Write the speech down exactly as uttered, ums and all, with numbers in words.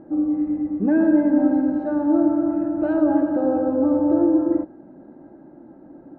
慣れない